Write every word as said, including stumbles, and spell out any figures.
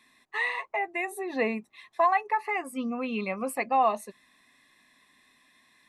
É desse jeito. Falar em cafezinho, William, você gosta?